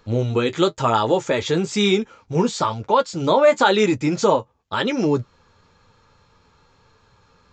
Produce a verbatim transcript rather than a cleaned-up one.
मुंबयंतलो थळावो fashion scene म्हूण सामकोच नवे चाली रितींचो आनी मोद